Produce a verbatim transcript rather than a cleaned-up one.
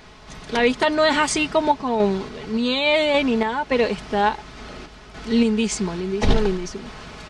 La vista no es así como con nieve ni nada, pero está lindísimo, lindísimo, lindísimo.